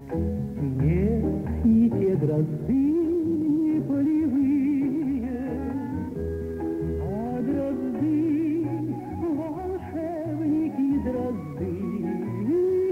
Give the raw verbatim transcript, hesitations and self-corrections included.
Нет, и те грозы полевые, а дрозды, волшебники дрозды.